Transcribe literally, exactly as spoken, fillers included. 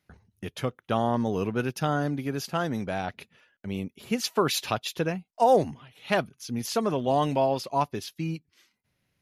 It took Dom a little bit of time to get his timing back. I mean, his first touch today, oh my heavens. I mean, some of the long balls off his feet,